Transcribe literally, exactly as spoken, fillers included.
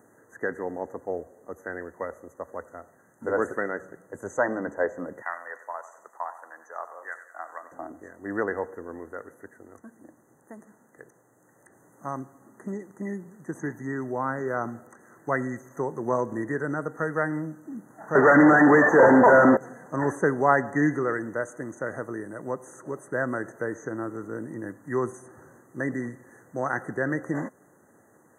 schedule multiple outstanding requests and stuff like that. It works very nicely. It's the same limitation that currently applies to the Python and Java yeah. uh, runtimes. Yeah, we really hope to remove that restriction now. Okay. Thank you. Okay. Um, can you can you just review why um, why you thought the world needed another programming programming language, and um, and also why Google are investing so heavily in it? What's what's their motivation other than, you know, yours maybe more academic in